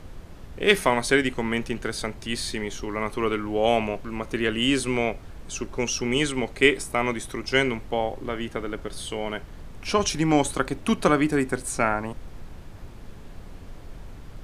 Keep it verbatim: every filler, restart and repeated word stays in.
e fa una serie di commenti interessantissimi sulla natura dell'uomo, sul materialismo, sul consumismo che stanno distruggendo un po' la vita delle persone. Ciò ci dimostra che tutta la vita di Terzani